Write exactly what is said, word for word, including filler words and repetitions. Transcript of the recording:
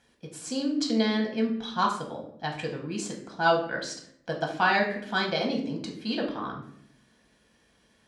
It seemed to Nan impossible, after the recent cloudburst, that the fire could find anything to feed upon.